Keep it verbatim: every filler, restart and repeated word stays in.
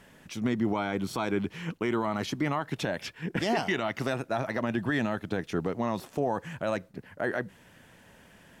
which is maybe why I decided later on I should be an architect. Yeah. you know, because I, I got my degree in architecture. But when I was four, I like I. I